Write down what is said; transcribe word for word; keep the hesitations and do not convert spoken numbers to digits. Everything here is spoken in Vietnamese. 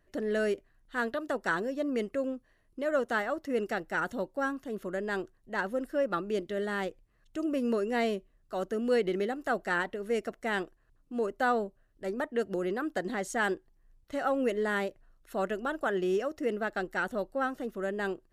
thuận lợi, hàng trăm tàu cá ngư dân miền Trung neo đậu tại âu thuyền cảng cá Thọ Quang, thành phố Đà Nẵng đã vươn khơi bám biển trở lại. Trung bình mỗi ngày có từ mười đến mười lăm tàu cá trở về cập cảng, mỗi tàu đánh bắt được bốn đến năm tấn hải sản. Theo ông Nguyễn Lại, Phó trưởng ban quản lý âu thuyền và cảng cá Thọ Quang, thành phố Đà Nẵng,